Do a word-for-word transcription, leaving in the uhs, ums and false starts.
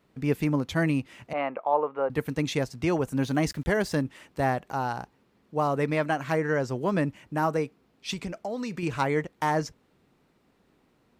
be a female attorney and all of the different things she has to deal with. And there's a nice comparison that uh, while they may have not hired her as a woman, now they she can only be hired as